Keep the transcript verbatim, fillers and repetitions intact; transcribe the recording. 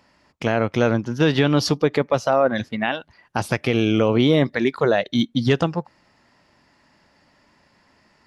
Claro, claro. Entonces yo no supe qué pasaba en el final hasta que lo vi en película y, y yo tampoco